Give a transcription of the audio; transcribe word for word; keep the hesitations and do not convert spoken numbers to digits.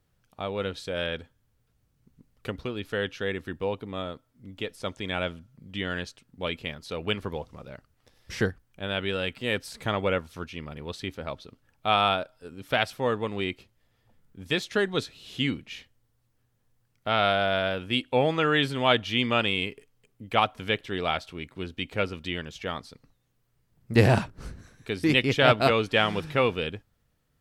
I would have said completely fair trade. If you're Bulkema, get something out of D'Ernest while you can. So win for Bulkema there. Sure. And I'd be like, yeah, it's kind of whatever for G-Money. We'll see if it helps him. Uh, fast forward one week. This trade was huge. Uh, the only reason why G-Money got the victory last week was because of D'Ernest Johnson. Yeah. Because Nick yeah. Chubb goes down with COVID.